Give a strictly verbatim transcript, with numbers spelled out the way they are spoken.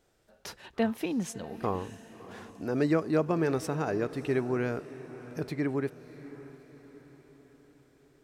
Den finns nog. Ja. Nej, men jag, jag bara menar så här. Jag tycker det vore... Jag tycker det vore